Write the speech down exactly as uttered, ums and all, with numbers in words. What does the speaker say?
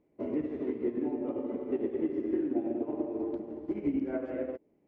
invece che del mondo, delle chiese del mondo, di vivere